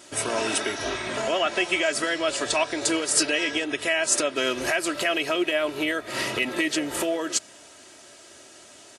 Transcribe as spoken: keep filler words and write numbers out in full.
for all these people. Well, I thank you guys very much for talking to us today. Again, the cast of the Hazard County Hoedown here in Pigeon Forge.